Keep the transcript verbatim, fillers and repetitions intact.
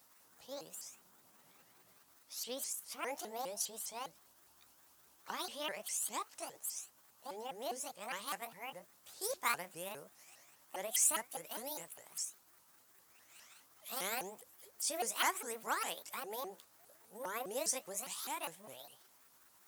Peace. She turned to me and she said, I hear acceptance in your music, and I haven't heard a peep out of you that accepted any of this. And she was absolutely right. I mean, my music was ahead of me.